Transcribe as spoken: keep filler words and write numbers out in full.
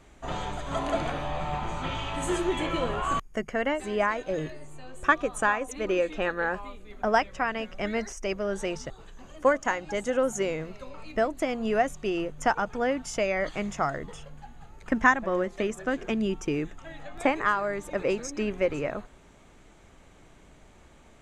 This is ridiculous. The Kodak Z I eight. Pocket-sized video camera. Electronic image stabilization. Four-time digital zoom. Built-in U S B to upload, share, and charge. Compatible with Facebook and YouTube. ten hours of H D video.